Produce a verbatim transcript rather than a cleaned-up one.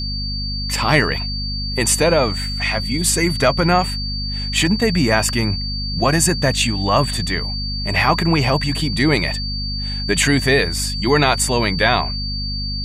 Tiring. Instead of, have you saved up enough? Shouldn't they be asking, what is it that you love to do, and how can we help you keep doing it? The truth is, you are not slowing down.